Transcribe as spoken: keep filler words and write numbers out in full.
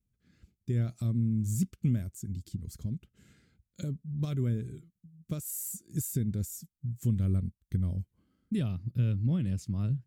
der am siebten März in die Kinos kommt. Äh, Manuel, was ist denn das Wunderland genau? Ja, äh, moin erstmal.